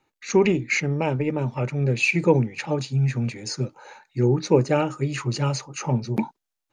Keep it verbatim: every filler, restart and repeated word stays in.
舒莉是漫威漫画中的虚构女超级英雄角色，由作家和艺术家所创作。